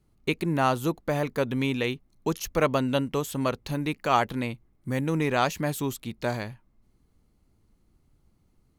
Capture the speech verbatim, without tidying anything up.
ਇੱਕ ਨਾਜ਼ੁਕ ਪਹਿਲਕਦਮੀ ਲਈ ਉੱਚ ਪ੍ਰਬੰਧਨ ਤੋਂ ਸਮਰਥਨ ਦੀ ਘਾਟ ਨੇ ਮੈਨੂੰ ਨਿਰਾਸ਼ ਮਹਿਸੂਸ ਕੀਤਾ ਹੈ।